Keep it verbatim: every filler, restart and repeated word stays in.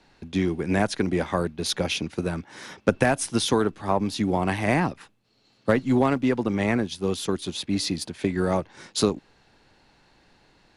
do, and that's going to be a hard discussion for them. But that's the sort of problems you want to have, right? You want to be able to manage those sorts of species to figure out. So